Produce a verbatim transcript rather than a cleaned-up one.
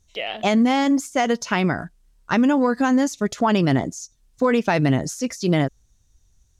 Yeah. And then set a timer. I'm going to work on this for twenty minutes, forty-five minutes, sixty minutes.